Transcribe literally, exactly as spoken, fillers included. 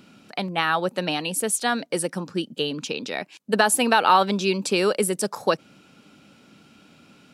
And now with the Manny system is a complete game changer. The best thing about Olive and June too is it's a quick